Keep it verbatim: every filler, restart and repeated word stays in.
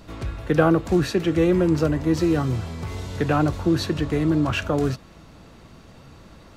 Gyda na pwysig y game yn zan y gizi yang. Gyda na pwysig y game yn masgawas.